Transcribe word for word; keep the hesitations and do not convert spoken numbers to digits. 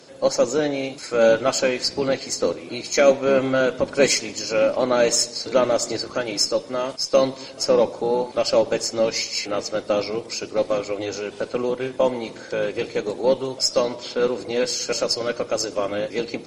osadzeni w naszej wspólnej historii. I chciałbym podkreślić, że ona jest dla nas niesłychanie istotna. Stąd co roku nasza obecność na cmentarzu przy grobach żołnierzy Petelury, pomnik Wielkiego Głodu. Stąd również szacunek okazywany wielkim